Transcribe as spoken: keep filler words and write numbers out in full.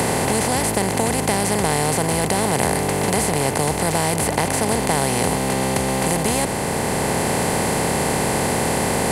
With less than forty thousand miles on the odometer, this vehicle provides excellent value. The B M W